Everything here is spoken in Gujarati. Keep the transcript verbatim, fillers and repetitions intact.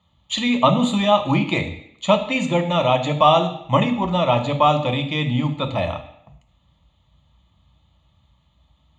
શ્રી અનુસુયા ઉઇકે છત્તીસગઢના રાજ્યપાલ, મણિપુરના રાજ્યપાલ તરીકે નિયુક્ત થયા.